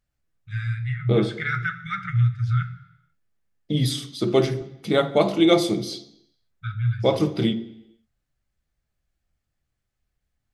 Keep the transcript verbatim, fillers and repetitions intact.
Eu posso Ah, criar até quatro rotas, né? isso, você pode criar quatro ligações. Tá, beleza. Quatro tri.